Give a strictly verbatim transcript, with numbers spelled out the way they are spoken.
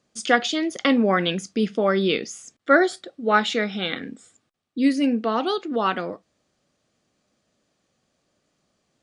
Instructions and warnings before use. First, wash your hands. Using bottled water